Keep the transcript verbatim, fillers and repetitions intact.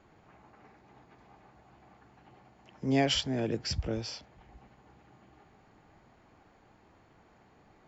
няшный алиэкспресс